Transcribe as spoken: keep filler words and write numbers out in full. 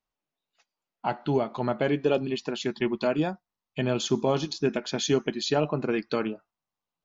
Actua com a pèrit de l'Administració tributària en els supòsits de taxació pericial contradictòria.